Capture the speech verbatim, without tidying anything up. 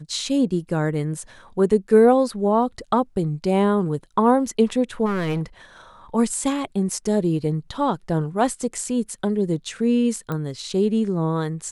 shady gardens where the girls walked up and down with arms intertwined, or sat and studied and talked on rustic seats under the trees on the shady lawns.